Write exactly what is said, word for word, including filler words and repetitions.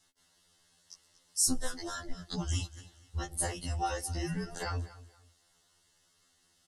สุนัขหมาหน้าตัวเล็กมั่นใจแต่ว่าจะได้เรื่องราว